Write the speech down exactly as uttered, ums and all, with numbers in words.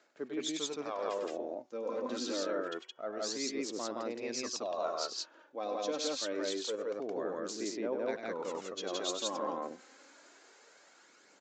Tributes to the powerful, though undeserved, are received with spontaneous applause, while just praise for the poor receive no echo from the jealous throng.